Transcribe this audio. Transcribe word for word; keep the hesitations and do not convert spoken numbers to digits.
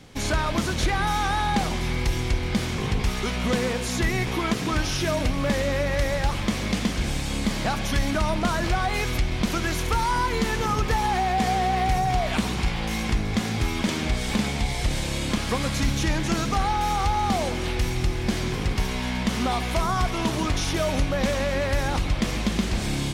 Since I was a child, the great secret was shown me. I've trained all my life for this final day. From the teachings of old, my father would show me